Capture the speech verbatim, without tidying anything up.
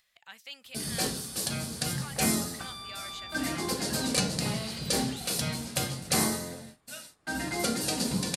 I think it has kind of woken up the Irish F A.